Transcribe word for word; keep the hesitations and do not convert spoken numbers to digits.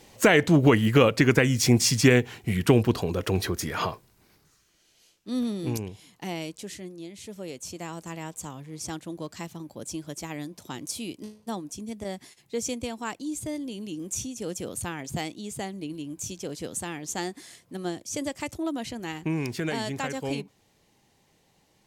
再度过一个这个在疫情期间与众不同的中秋节哈。嗯嗯，哎，就是您是否也期待澳大利亚早日向中国开放国境和家人团聚？那我们今天的热线电话一三零零七九九三二三一三零零七九九三二三。那么现在开通了吗，盛楠？嗯，现在已经开通。呃、大家可以